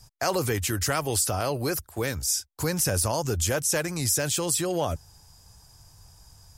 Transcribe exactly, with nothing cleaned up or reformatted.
Elevate your travel style with Quince. Quince has all the jet-setting essentials you'll want.